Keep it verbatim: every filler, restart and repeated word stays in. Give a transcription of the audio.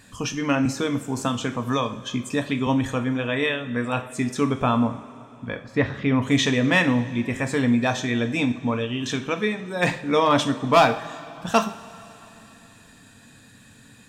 חושבים על הניסוי המפורסם של פבלוב, שהצליח לגרום לכלבים לרייר בעזרת צלצול בפעמון. ובשיח החינוכי של ימינו, להתייחס ללמידה של ילדים כמו לריר של כלבים, זה לא ממש מקובל. וכך